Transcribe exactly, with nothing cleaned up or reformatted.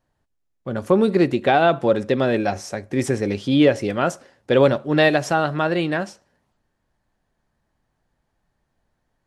Bueno, fue muy criticada por el tema de las actrices elegidas y demás, pero bueno, una de las hadas madrinas